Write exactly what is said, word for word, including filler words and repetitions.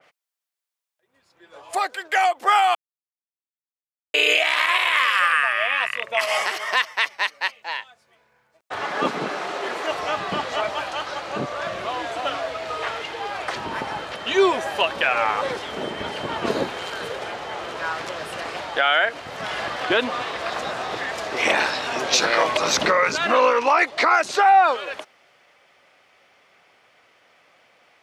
Fucking go, bro! Yeah! You fucker! You alright? Good? Yeah, check out this guy's Miller Lite Castle!